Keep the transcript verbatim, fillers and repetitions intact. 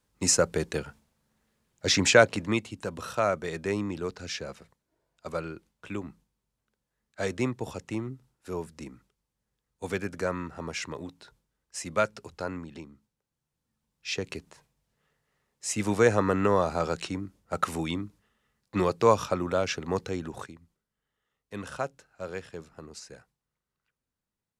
ניסה פטר. השמשה הקדמית התאבכה בעדי מילות השווא, אבל כלום. העדים פוחתים ועובדים. עובדת גם המשמעות, סיבת אותן מילים. שקט. סיבובי המנוע הרכים, הקבועים, תנועתו החלולה של מות ההילוכים. הנחת הרכב הנוסע.